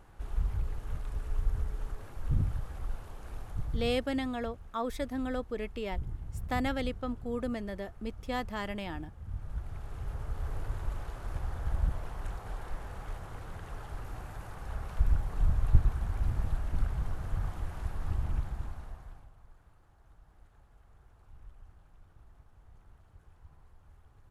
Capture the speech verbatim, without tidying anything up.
ലേപനങ്ങളോ ഔഷധങ്ങളോ പുരട്ടിയാൽ സ്തനവലിപ്പം കൂടുമെന്നത് മിഥ്യാധാരണയാണ്.